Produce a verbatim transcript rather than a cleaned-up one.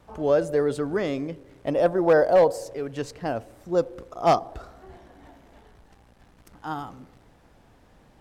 was there was a ring, and everywhere else it would just kind of flip up. Um,